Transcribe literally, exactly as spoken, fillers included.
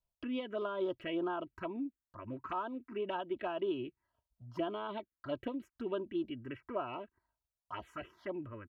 प्रियदलाय चयनार्थं प्रमुखान् क्रीडाधिकारी जनाः कथं स्तुवन्ति इति दृष्ट्वा असह्यं भवति।